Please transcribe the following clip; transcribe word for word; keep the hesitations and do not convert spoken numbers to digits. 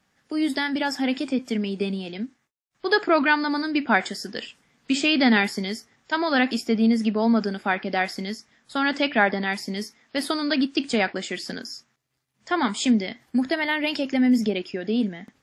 Bu yüzden biraz hareket ettirmeyi deneyelim. Bu da programlamanın bir parçasıdır. Bir şeyi denersiniz, tam olarak istediğiniz gibi olmadığını fark edersiniz, sonra tekrar denersiniz ve sonunda gittikçe yaklaşırsınız. Tamam, şimdi muhtemelen renk eklememiz gerekiyor değil mi?